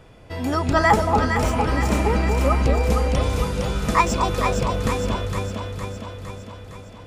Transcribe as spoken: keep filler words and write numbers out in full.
Blue color, blue color. Ice, ice, ice, ice.